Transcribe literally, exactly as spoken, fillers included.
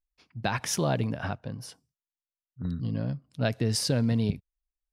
backsliding that happens. Mm. You know, like there's so many